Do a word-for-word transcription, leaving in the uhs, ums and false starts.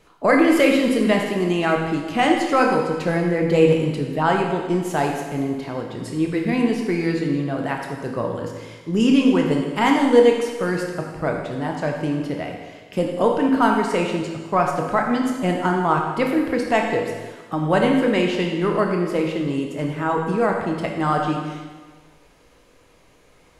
Organizations investing in E R P can struggle to turn their data into valuable insights and intelligence. And you've been hearing this for years, and you know that's what the goal is. Leading with an analytics-first approach, and that's our theme today, can open conversations across departments and unlock different perspectives on what information your organization needs and how E R P technology